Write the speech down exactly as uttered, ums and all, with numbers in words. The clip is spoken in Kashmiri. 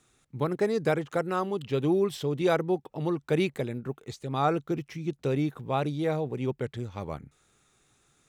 بۄنہٕ کَنہِ درٕج کرنہٕ آمُت جدول سعودی عربُک ام القری کیلنڈرُک استعمال کٔرِتھ چھُ یہِ تٲریخ واریٛاہَو ؤرۍیَو پٮ۪ٹھ ہاوان۔